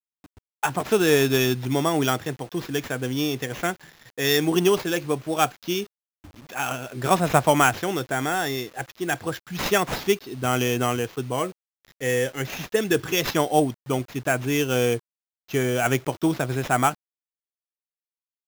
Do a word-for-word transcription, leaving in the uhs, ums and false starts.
à partir de, de, du moment où il entraîne Porto, c'est là que ça devient intéressant. Euh, Mourinho, c'est là qu'il va pouvoir appliquer, à, grâce à sa formation notamment, et appliquer une approche plus scientifique dans le, dans le football. Euh, un système de pression haute, donc c'est-à-dire euh, qu'avec Porto, ça faisait sa marque.